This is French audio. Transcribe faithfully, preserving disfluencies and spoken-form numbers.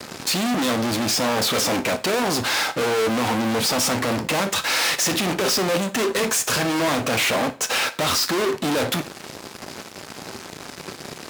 né en dix-huit cent soixante-quatorze, euh, mort en mille neuf cent cinquante-quatre. C'est une personnalité extrêmement attachante parce qu'il a tout